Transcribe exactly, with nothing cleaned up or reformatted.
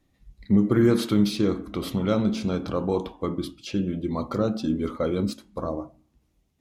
Мы приветствуем всех, кто с нуля начинает работу по обеспечению демократии и верховенства права.